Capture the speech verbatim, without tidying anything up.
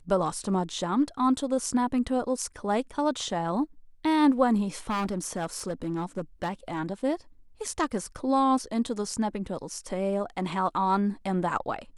Belostoma jumped onto the snapping turtle's clay-colored shell, and when he found himself slipping off the back end of it, he stuck his claws into the snapping turtle's tail and held on in that way.